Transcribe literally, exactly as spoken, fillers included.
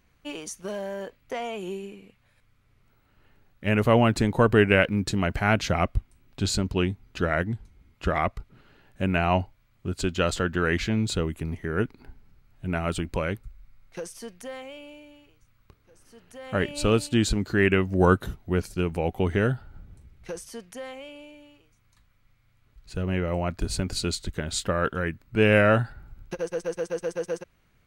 Is the day. And if I wanted to incorporate that into my pad shop, just simply drag, drop, and now let's adjust our duration so we can hear it. And now as we play. Cause today, cause today, all right, so let's do some creative work with the vocal here. Cause today. So maybe I want the synthesis to kind of start right there.